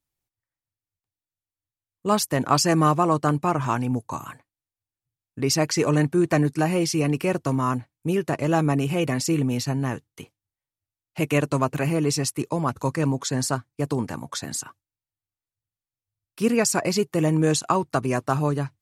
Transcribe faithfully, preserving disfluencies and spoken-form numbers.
Lasten asemaa valotan parhaani mukaan. Lisäksi olen pyytänyt läheisiäni kertomaan, miltä elämäni heidän silmiinsä näytti. He kertovat rehellisesti omat kokemuksensa ja tuntemuksensa. Kirjassa esittelen myös auttavia tahoja,